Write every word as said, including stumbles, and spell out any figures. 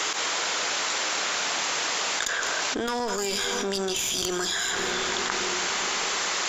Новые мини-фильмы.